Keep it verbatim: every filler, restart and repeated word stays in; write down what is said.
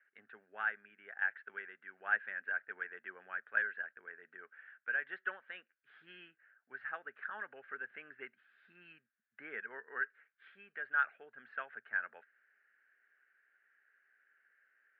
into why media acts the way they do, why fans act the way they do, and why players act the way they do. But I just don't think he was held accountable for the things that he did, or, or he does not hold himself accountable.